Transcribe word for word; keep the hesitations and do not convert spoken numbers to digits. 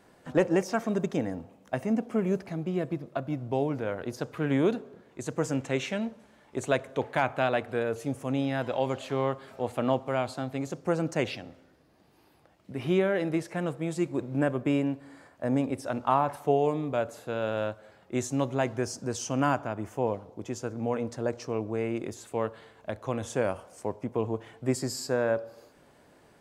Let, let's start from the beginning. I think the prelude can be a bit, a bit bolder. It's a prelude, it's a presentation. It's like toccata, like the sinfonia, the overture of an opera or something. It's a presentation. Here, in this kind of music, would never been, I mean, it's an art form, but uh, it's not like this, the sonata before, which is a more intellectual way. It's for a connoisseur, for people who, this is, uh,